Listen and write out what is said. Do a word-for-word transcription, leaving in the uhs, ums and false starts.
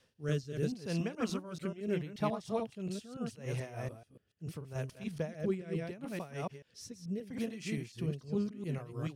residents and members of our community tell us what concerns they have. And from that feedback, we identify significant issues to include in our